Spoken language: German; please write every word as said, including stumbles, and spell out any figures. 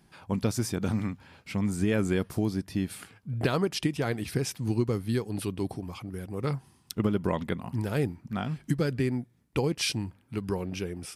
Und das ist ja dann schon sehr, sehr positiv. Damit steht ja eigentlich fest, worüber wir unsere Doku machen werden, oder? Über LeBron, genau. Nein. Nein? Über den deutschen LeBron James.